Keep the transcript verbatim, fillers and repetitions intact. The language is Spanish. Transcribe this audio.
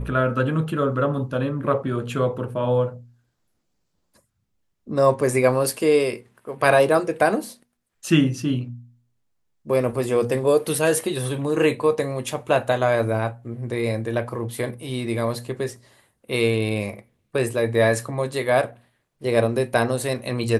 que la verdad yo no quiero volver a montar en Rápido Ochoa, por favor. No, pues digamos que para ir a donde Thanos, Sí, sí. bueno, pues yo tengo, tú sabes que yo soy muy rico, tengo mucha plata, la verdad, de, de la corrupción y digamos que pues, eh, pues la idea es como llegar, llegar a donde Thanos en, en mi jet